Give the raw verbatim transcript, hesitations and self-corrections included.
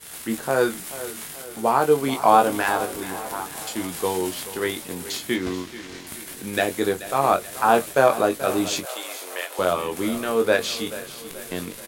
Because why do we automatically have to go straight into negative thoughts? I felt like Alicia Keys meant well. We know that she can